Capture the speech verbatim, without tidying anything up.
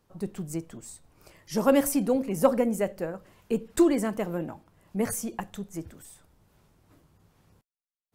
de toutes et tous. Je remercie donc les organisateurs et tous les intervenants. Merci à toutes et tous.